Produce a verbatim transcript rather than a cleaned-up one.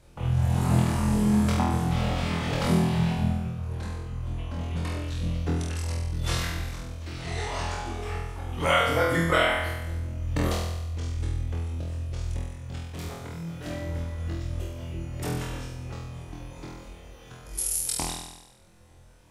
Glad to have you back.